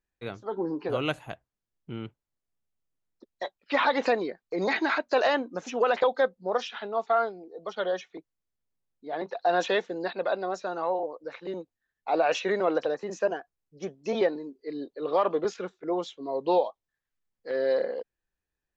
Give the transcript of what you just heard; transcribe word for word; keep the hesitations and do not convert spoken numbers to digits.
جامد. سيبك من كده، هقول لك حاجه. امم في حاجه تانية، ان احنا حتى الان ما فيش ولا كوكب مرشح ان هو فعلا البشر يعيشوا فيه. يعني انت انا شايف ان احنا بقالنا مثلا اهو داخلين على عشرين ولا ثلاثين سنه جديا ال- الغرب بيصرف فلوس في موضوع آه،